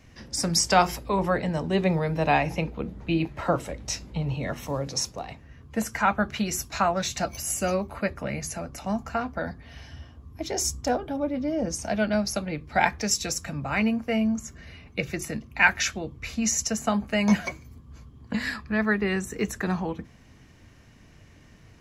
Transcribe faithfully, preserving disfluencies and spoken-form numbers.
some stuff over in the living room that I think would be perfect in here for a display. This copper piece polished up so quickly, so it's all copper. I just don't know what it is. I don't know if somebody practiced just combining things, if it's an actual piece to something. Whatever it is, it's gonna hold.